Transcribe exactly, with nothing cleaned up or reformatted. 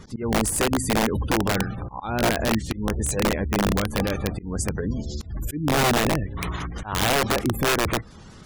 في يوم السادس من أكتوبر عام ألف وتسعمائة وثلاثة وسبعين في المعاملات عاد إثارة